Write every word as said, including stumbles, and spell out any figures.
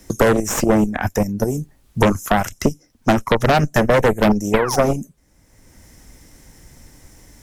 superi siajn atendojn, bonfarti, malkovrante vere grandiozajn